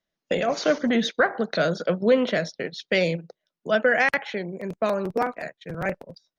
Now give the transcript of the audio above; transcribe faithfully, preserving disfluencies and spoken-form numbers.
They also produced replicas of Winchesters, famed lever-action and falling block-action rifles.